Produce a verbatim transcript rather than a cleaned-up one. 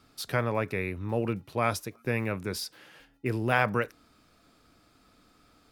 It's kind of like a molded plastic thing of this elaborate